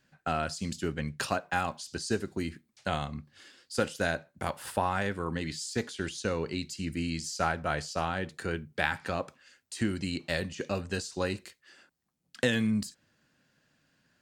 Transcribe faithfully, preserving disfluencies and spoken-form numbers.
uh, seems to have been cut out specifically um, such that about five or maybe six or so A T Vs side by side could back up to the edge of this lake. And